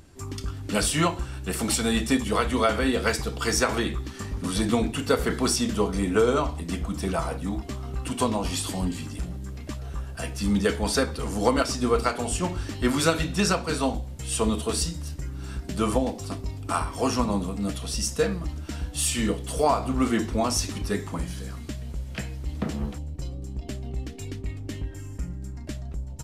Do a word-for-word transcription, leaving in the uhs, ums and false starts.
Bien sûr, les fonctionnalités du radio-réveil restent préservées. Il vous est donc tout à fait possible de régler l'heure et d'écouter la radio tout en enregistrant une vidéo. Active Media Concept vous remercie de votre attention et vous invite dès à présent sur notre site de vente à rejoindre notre système sur w w w point secutech point f r.